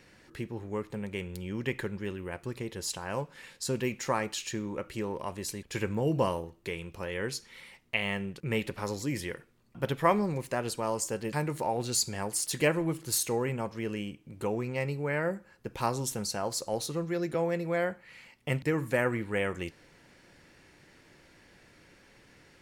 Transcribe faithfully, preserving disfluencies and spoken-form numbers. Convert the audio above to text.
People who worked on the game knew they couldn't really replicate the style, so they tried to appeal, obviously, to the mobile game players and make the puzzles easier. But the problem with that as well is that it kind of all just melts together with the story not really going anywhere. The puzzles themselves also don't really go anywhere, and they're very rarely.